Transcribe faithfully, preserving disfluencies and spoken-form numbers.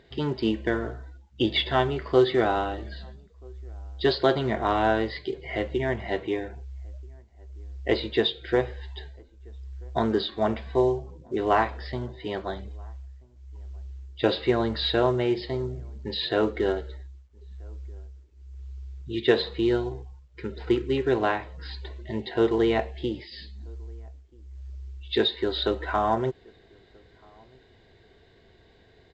Sinking deeper each time you close your eyes, just letting your eyes get heavier and heavier as you just drift on this wonderful, relaxing feeling. Just feeling so amazing and so good. You just feel completely relaxed and totally at peace. You just feel so calm and